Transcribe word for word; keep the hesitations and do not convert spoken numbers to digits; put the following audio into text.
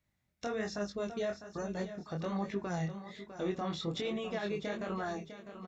तब एहसास हुआ कि यार पुराना लाइफ खत्म हो चुका है, अभी तो हम सोचे ही नहीं कि आगे क्या करना है।